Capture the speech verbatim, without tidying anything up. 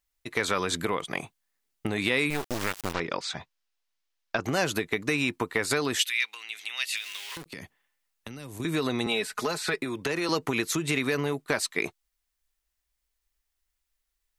и казалась грозной. Но я ее ужасно боялся. Однажды, когда ей показалось, что я был невнимателен на уроке, она вывела меня из класса и ударила по лицу деревянной указкой.